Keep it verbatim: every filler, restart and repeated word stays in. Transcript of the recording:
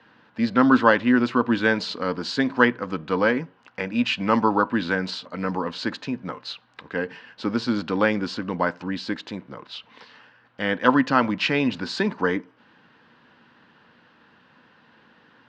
These numbers right here, this represents uh, the sync rate of the delay, and each number represents a number of sixteenth notes. Okay, so this is delaying the signal by three sixteenth notes. And every time we change the sync rate,